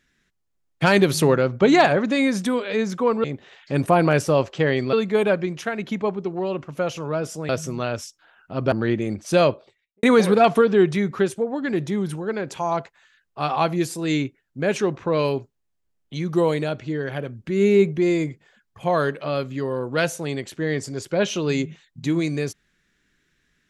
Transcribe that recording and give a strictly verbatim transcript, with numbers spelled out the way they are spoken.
Kind of, sort of, but yeah, everything is doing is going really, and find myself carrying really good. I've been trying to keep up with the world of professional wrestling less and less about reading. So anyways, without further ado, Chris, what we're going to do is we're going to talk, uh, obviously Metro Pro, you growing up here had a big, big part of your wrestling experience, and especially doing this